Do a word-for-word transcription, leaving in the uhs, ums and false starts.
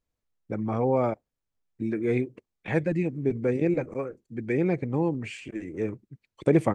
لما هو اللي- يعني الحته دي بتبين لك اه بتبين لك ان هو مش يعني مختلف